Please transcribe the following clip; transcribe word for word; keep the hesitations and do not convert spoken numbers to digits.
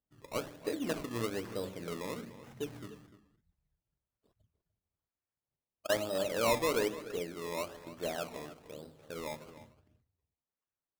Pode terminar a primeira versão também, não? Aham, eu adorei que teve o Orc Diablo, então foi ótimo.